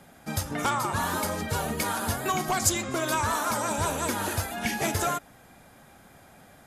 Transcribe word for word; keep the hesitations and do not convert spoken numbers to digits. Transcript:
Non pas chic là.